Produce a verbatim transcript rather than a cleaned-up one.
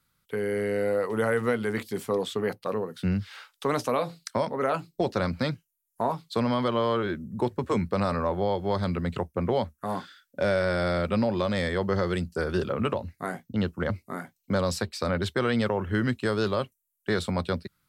Det, och det här är väldigt viktigt för oss att veta då. Liksom. Mm. Tar vi nästa då? Ja. Vad var det? Återhämtning. Ja. Så när man väl har gått på pumpen här nu då, vad, vad händer med kroppen då? Ja. Eh, den nollan är, jag behöver inte vila under dagen. Nej. Inget problem. Medan sexan är, det spelar ingen roll hur mycket jag vilar. Det är som att jag inte